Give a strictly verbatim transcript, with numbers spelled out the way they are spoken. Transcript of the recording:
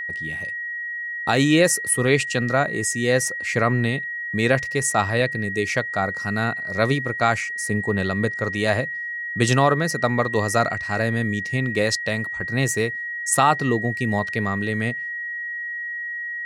کیا ہے۔ آئی A S Suresh Chandra, a C S شرم نے میرٹھ کے سہایک ندیشک کارخانہ روی پرکاش سنگھ کو نلمبت کر دیا ہے۔ بجنور میں ستمبر دو ہزار اٹھارہ میں میتھین گیس ٹینک پھٹنے سے سات لوگوں کی موت کے معاملے میں